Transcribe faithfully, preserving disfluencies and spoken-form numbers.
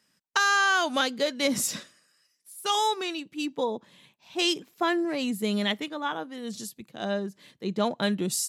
Oh my goodness. So many people hate fundraising. And I think a lot of it is just because they don't understand